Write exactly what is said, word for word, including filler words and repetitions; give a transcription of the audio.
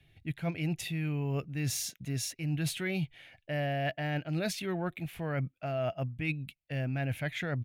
you come into this this industry, uh, and unless you're working for a a, a big uh, manufacturer,